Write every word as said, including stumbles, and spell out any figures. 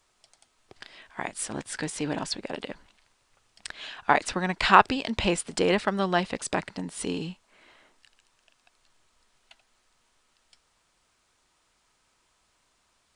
All right, so let's go see what else we got to do. All right, so we're going to copy and paste the data from the life expectancy